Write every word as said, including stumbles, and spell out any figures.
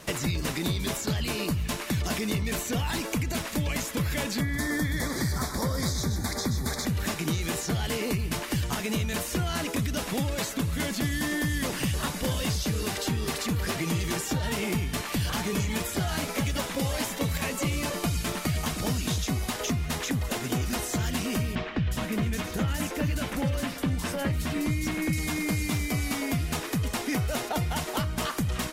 Один огни мерцали, огни мерцали, когда поезд уходил. А поезд чух-чух-чух. Огни мерцали, огни мерцали, когда поезд уходил. А поезд чух-чух-чух. Огни мерцали, огни мерцали, когда поезд уходил. А поезд чух-чух-чух. Огни мерцали, огни мерцали, когда поезд уходил.